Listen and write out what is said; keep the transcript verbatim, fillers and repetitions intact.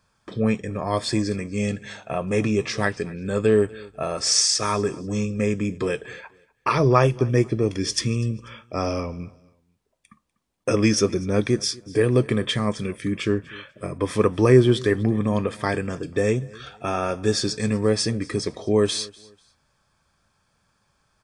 point in the off season again, uh, maybe attracting another uh, solid wing maybe, but I like the makeup of this team, um, at least of the Nuggets. They're looking to challenge in the future, uh, but for the Blazers, they're moving on to fight another day. Uh, this is interesting because, of course,